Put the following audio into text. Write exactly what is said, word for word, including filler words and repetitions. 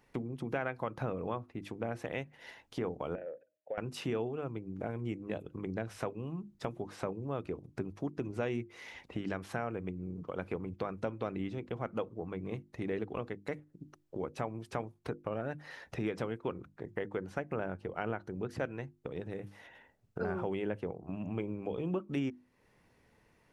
chúng chúng ta đang còn thở đúng không, thì chúng ta sẽ kiểu gọi là quán chiếu là mình đang nhìn nhận mình đang sống trong cuộc sống và kiểu từng phút từng giây, thì làm sao để mình gọi là kiểu mình toàn tâm toàn ý cho những cái hoạt động của mình ấy, thì đấy là cũng là cái cách của trong trong thực nó đã thể hiện trong cái cuốn cái, cái quyển sách là kiểu An Lạc Từng Bước Chân ấy, kiểu như thế, là Ừ. hầu như là kiểu mình mỗi bước đi